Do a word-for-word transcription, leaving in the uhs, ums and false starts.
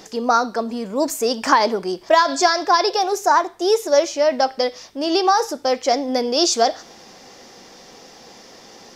उसकी मां गंभीर रूप से घायल हो गई। प्राप्त जानकारी के अनुसार तीस वर्षीय डॉक्टर नीलिमा सुपरचंद नंदेश्वर